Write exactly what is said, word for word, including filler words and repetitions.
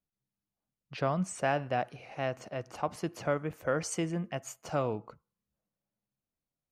Jones said that he had a topsy-turvy first season at Stoke.